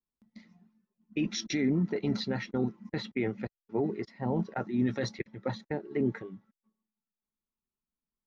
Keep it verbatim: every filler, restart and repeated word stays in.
Each June the International Thespian Festival is held at the University of Nebraska-Lincoln.